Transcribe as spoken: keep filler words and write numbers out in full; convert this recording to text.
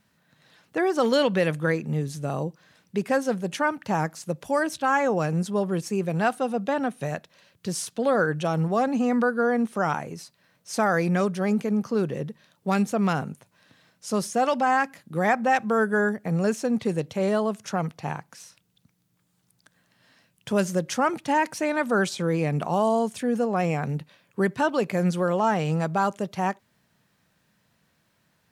There is a little bit of great news, though. Because of the Trump tax, the poorest Iowans will receive enough of a benefit to splurge on one hamburger and fries. Sorry, no drink included, once a month. So settle back, grab that burger, and listen to the tale of Trump tax. 'Twas the Trump tax anniversary, and all through the land, Republicans were lying about the tax.